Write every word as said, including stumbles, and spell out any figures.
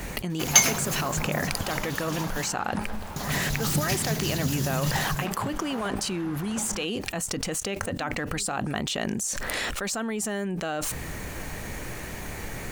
in the ethics of healthcare, Doctor Govind Prasad. Before I start the interview, though, I quickly want to restate a statistic that Doctor Prasad mentions. For some reason, the